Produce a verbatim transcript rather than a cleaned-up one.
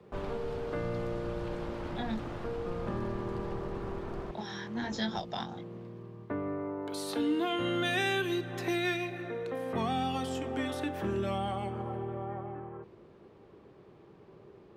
嗯，哇，那真好棒哎。Personne ne méritait d'avoir à subir cette vie-là.